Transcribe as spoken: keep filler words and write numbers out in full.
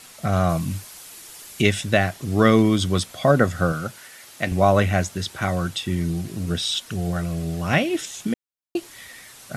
um, if that rose was part of her, and Wally has this power to restore life, maybe?